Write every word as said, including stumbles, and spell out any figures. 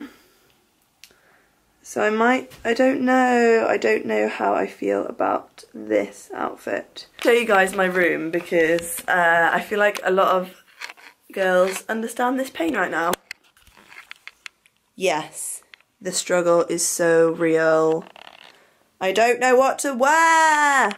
So I might, I don't know, I don't know how I feel about this outfit. I'll show you guys my room because uh, I feel like a lot of girls understand this pain right now. Yes, the struggle is so real. I don't know what to wear!